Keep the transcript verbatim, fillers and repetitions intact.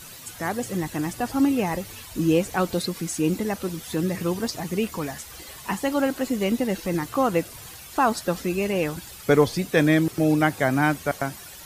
estables en la canasta familiar y es autosuficiente en la producción de rubros agrícolas, aseguró el presidente de FENACODE, Fausto Figuereo. Pero sí tenemos una canasta